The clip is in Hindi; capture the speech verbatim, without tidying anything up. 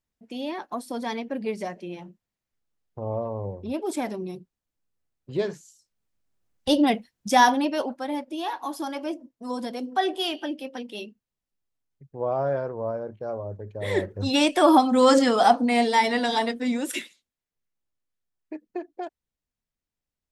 ती है और सो जाने पर गिर जाती है। हाँ। ये पूछा है तुमने? यस। एक मिनट, जागने पे ऊपर रहती है और सोने पे वो हो जाते हैं, पलके पलके पलके। वाह यार, वाह यार, क्या बात है, क्या बात है। ये तो हम रोज अपने लाइनर लगाने पे यूज कर।